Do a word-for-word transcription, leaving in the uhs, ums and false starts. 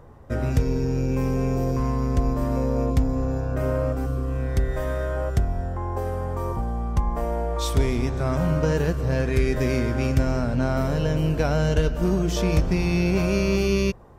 श्वेतांबरधरे देवी नानालंकार भूषिते